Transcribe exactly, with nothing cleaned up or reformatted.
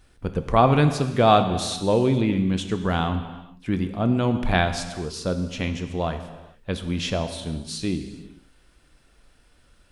But the providence of God was slowly leading Mister Brown through the unknown past to a sudden change of life, as we shall soon see.